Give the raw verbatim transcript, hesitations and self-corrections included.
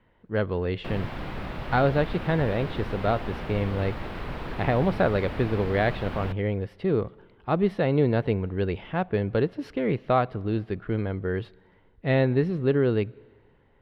Revelation. I was actually kind of anxious about this game. Like, I almost had like a physical reaction upon hearing this too. Obviously, I knew nothing would really happen, but it's a scary thought to lose the crew members. And this is literally